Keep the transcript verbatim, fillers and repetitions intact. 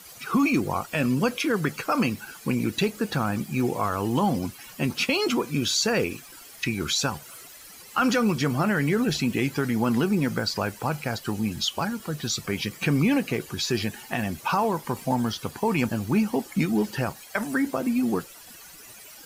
who you are and what you're becoming when you take the time you are alone and change what you say to yourself. I'm Jungle Jim Hunter, and you're listening to eight thirty-one Living Your Best Life podcast, where we inspire participation, communicate precision, and empower performers to podium, and we hope you will tell everybody you work with